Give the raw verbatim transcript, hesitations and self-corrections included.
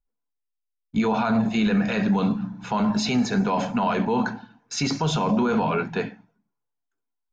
Johann Wilhelm Edmund von Zinzendorf-Neuburg si sposò due volte.